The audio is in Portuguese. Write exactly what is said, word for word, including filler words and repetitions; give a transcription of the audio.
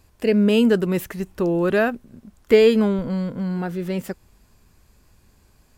tremenda de uma escritora, tem um, um, uma vivência